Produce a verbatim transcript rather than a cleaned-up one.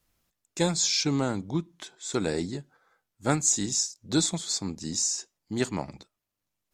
quinze chemin Goutte Soleil, vingt-six, deux cent soixante-dix, Mirmande